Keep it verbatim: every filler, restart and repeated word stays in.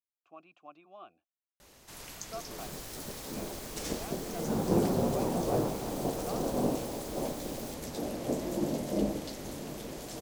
twenty twenty-one. Start time.